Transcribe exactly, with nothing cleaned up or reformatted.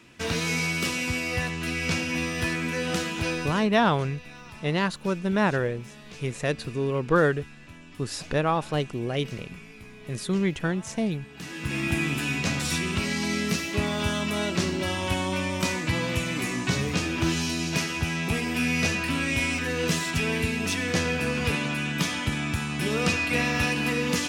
"Lie down and ask what the matter is," he said to the little bird, who sped off like lightning, and soon returned saying,